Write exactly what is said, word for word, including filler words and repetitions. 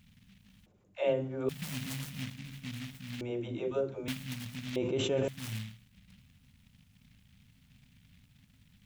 and you may be able to make vacation